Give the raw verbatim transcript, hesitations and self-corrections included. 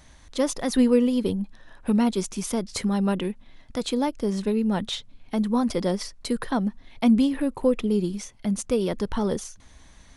Just as we were leaving, Her Majesty said to my mother that she liked us very much and wanted us to come and be her court ladies and stay at the palace.